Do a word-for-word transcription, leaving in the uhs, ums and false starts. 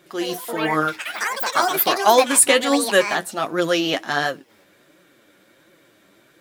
for uh, for all of the schedules that that's not really uh,